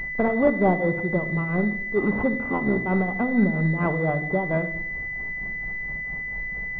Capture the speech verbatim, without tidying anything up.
But I would rather, if you don't mind, that you shouldn't call me by my own name now we are together.